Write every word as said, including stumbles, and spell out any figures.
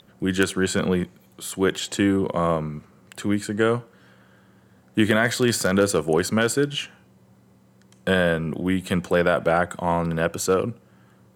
we just recently switched to um, two weeks ago, you can actually send us a voice message and we can play that back on an episode.